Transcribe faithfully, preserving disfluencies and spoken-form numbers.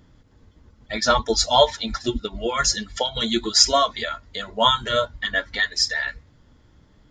Examples of include the wars in former Yugoslavia, in Rwanda and Afghanistan.